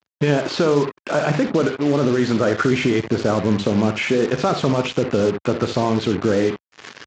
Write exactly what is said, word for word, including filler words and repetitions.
Yeah, so I think what one of the reasons I appreciate this album so much, it's not so much that the that the songs are great,